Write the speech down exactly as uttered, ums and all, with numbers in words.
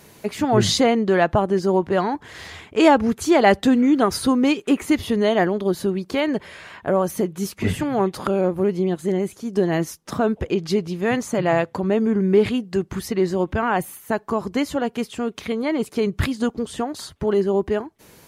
action en oui. chaîne de la part des Européens et aboutit à la tenue d'un sommet exceptionnel à Londres ce week-end. Alors cette discussion oui. entre Volodymyr Zelensky, Donald Trump et J D Vance, elle a quand même eu le mérite de pousser les Européens à s'accorder sur la question ukrainienne. Est-ce qu'il y a une prise de conscience pour les Européens ?